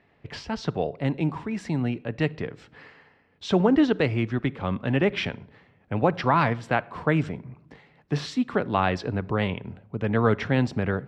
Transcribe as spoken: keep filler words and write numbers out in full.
accessible, and increasingly addictive. So when does a behavior become an addiction? And what drives that craving? The secret lies in the brain, with a neurotransmitter